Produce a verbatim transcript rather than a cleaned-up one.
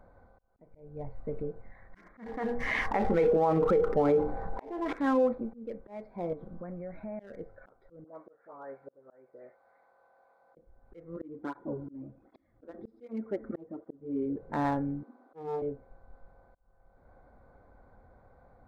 Okay, yes, Vicky. I have to make one quick point. I don't know how you can get bedhead when your hair is cut to a number five with a razor. It, it really baffles me. But I'm just doing a quick makeup review um, with